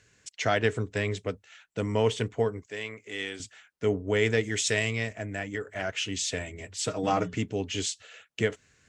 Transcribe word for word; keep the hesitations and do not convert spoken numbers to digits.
try different things, but the most important thing is the way that you're saying it and that you're actually saying it. So a lot of people just get